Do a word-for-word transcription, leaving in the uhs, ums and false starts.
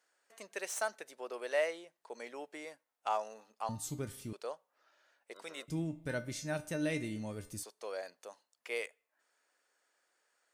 Interessante, tipo dove lei, come i lupi, ha un, ha un super fiuto e quindi tu per avvicinarti a lei devi muoverti sottovento, che